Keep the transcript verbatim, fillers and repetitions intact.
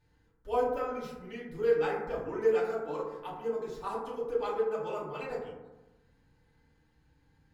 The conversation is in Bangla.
পঁয়তাল্লিশ মিনিট ধরে লাইনটা হোল্ডে রাখার পর আপনি আমাকে সাহায্য করতে পারবেন না বলার মানেটা কি?